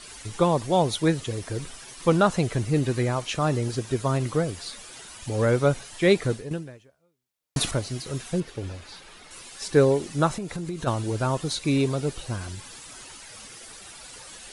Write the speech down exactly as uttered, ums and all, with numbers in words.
God was with Jacob, for nothing can hinder the outshinings of divine grace. Moreover, Jacob in a measure owns his presence and faithfulness. Still, nothing can be done without a scheme and a plan.